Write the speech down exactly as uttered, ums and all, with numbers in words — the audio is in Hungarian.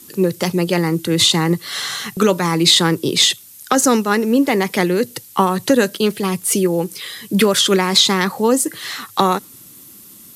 nőttek meg jelentősen globálisan is. Azonban mindenek előtt a török infláció gyorsulásához a